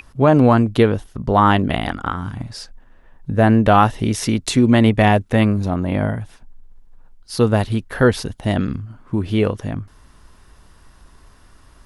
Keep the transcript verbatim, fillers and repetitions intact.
When one giveth the blind man eyes, then doth he see too many bad things on the earth, so that he curseth him who healed him.